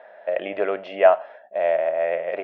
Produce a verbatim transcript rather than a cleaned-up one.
eh, l'ideologia eh,